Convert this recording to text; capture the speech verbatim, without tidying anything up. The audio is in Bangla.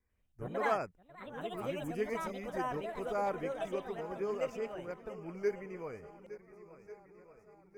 ধন্যবাদ। আমি বুঝে গেছি যে দক্ষতা আর ব্যক্তিগত মনোযোগ আসে কোন একটা মূল্যের বিনিময়ে।